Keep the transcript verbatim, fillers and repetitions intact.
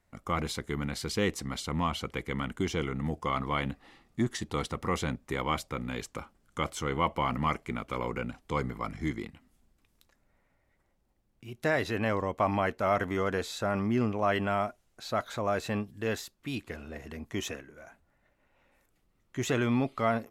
kaksikymmentäseitsemän maassa tekemän kyselyn mukaan vain yksitoista prosenttia vastanneista katsoi vapaan markkinatalouden toimivan hyvin. Itäisen Euroopan maita arvioidessaan Milne lainaa saksalaisen Der Spiegel-lehden kyselyä. Kyselyn mukaan